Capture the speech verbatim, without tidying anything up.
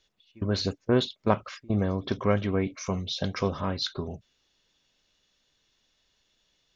She was the first black female to graduate from Central High School.